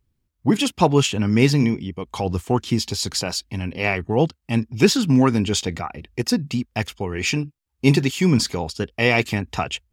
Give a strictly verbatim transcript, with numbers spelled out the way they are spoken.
We've just published an amazing new ebook called The Four Keys to Success in an A I World, and this is more than just a guide. It's a deep exploration into the human skills that A I can't touch